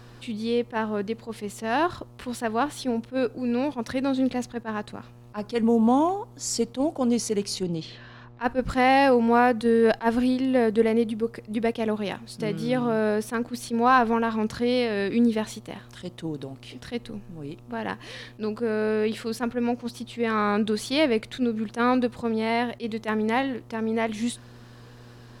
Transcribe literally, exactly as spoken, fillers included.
étudié par euh, des professeurs pour savoir si on peut ou non rentrer dans une classe préparatoire. À quel moment sait-on qu'on est sélectionné ? À peu près au mois d'avril de l'année du, boc- du baccalauréat, c'est-à-dire mmh. euh, cinq ou six mois avant la rentrée euh, universitaire. Très tôt donc. Très tôt. Oui. Voilà. Donc euh, il faut simplement constituer un dossier avec tous nos bulletins de première et de terminale. Terminale juste